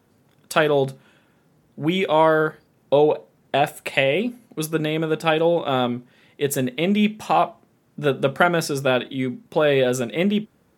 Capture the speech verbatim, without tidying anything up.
titled We Are O F K was the name of the title. Um, it's an indie pop. The, the premise is that you play as an indie